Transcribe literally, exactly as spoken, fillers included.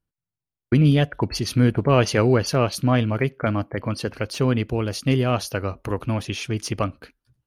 Kui nii jätkub, siis möödub Aasia U S Aast maailma rikkaimate kontsentratsiooni poolest nelja aastaga, prognoosis Šveitsi pank.